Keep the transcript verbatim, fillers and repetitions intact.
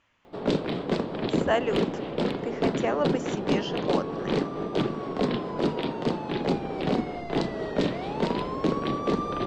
салют ты хотела бы себе животное